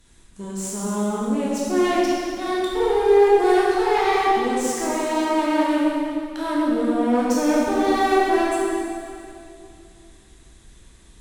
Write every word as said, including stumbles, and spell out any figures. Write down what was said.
The song is bright and blue, the cloudless sky, and water